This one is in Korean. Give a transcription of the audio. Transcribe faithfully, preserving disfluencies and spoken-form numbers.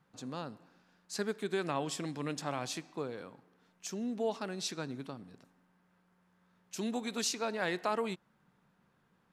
하지만 새벽 기도에 나오시는 분은 잘 아실 거예요. 중보하는 시간이기도 합니다. 중보기도 시간이 아예 따로